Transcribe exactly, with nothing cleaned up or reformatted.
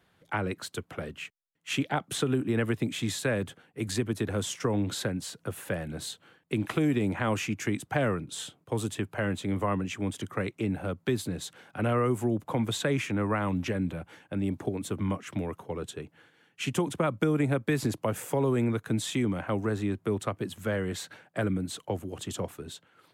Alex to pledge. She absolutely, in everything she said, exhibited her strong sense of fairness, including how she treats parents, positive parenting environment she wanted to create in her business, and her overall conversation around gender and the importance of much more equality. She talked about building her business by following the consumer, how Resy has built up its various elements of what it offers.